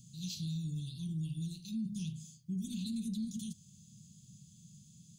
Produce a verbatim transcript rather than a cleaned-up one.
احلى ولا اروع ولا امتع وبنى عالمي جدا ممكن